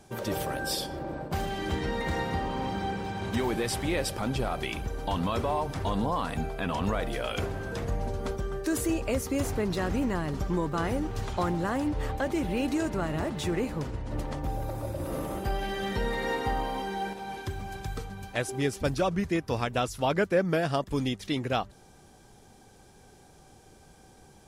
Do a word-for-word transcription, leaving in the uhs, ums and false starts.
Difference. You're with S B S Punjabi on mobile, online and on radio. ਤੁਸੀਂ S B S Punjabi ਨਾਲ mobile, online ਅਤੇ radio ਦੁਆਰਾ ਜੁੜੇ ਹੋ। S B S Punjabi ਤੇ ਤੁਹਾਡਾ ਸਵਾਗਤ ਹੈ। ਮੈਂ ਹਾਂ ਪੁਨੀਤ ਢਿੰਗਰਾ।